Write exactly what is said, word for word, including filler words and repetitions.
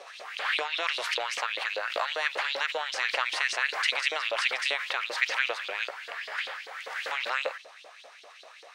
Yolluyoruz Osman Sanki'den. Ama telefon zekam sesen çekicimiz var. Çekici yapacağız. Getiriyoruz buraya. Buradan